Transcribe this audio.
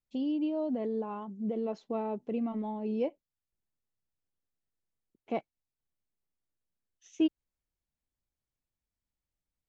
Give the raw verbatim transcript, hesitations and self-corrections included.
Omicidio della, della sua prima moglie, che sì,